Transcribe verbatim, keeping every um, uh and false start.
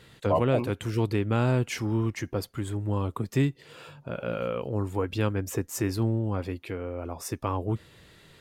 T'as, Bon, voilà, après, tu as toujours des matchs où tu passes plus ou moins à côté. Euh, on le voit bien même cette saison avec. Euh, alors, c'est pas un rookie